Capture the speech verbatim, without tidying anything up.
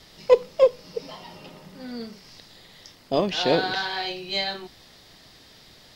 Oh, shoot. I am